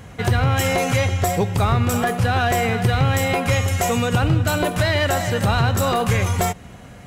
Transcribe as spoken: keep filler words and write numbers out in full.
जाएंगे, हुक्म नचाए जाएंगे, तुम लंदन पेरिस भागोगे।